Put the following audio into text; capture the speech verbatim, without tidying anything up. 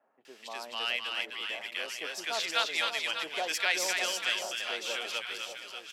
His mind and like reading the guest list, because she's not the only one. This guy Stillman shows up as